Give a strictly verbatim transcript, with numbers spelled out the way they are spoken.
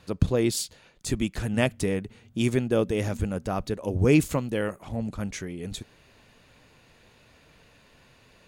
a place to be connected, even though they have been adopted away from their home country. Into